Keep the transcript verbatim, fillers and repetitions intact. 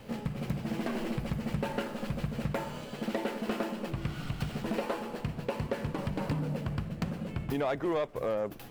You know, I grew up uh,